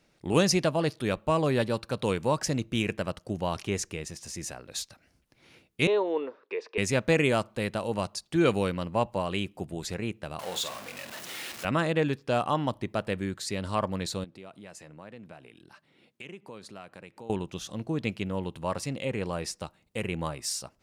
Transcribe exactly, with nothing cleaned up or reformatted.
Luen siitä valittuja paloja, jotka toivoakseni piirtävät kuvaa keskeisestä sisällöstä. E U:n keskeisiä periaatteita ovat työvoiman vapaa liikkuvuus ja riittävä osaaminen. Tämä edellyttää ammattipätevyyksien harmonisointia jäsenmaiden välillä. Erikoislääkärikoulutus on kuitenkin ollut varsin erilaista eri maissa.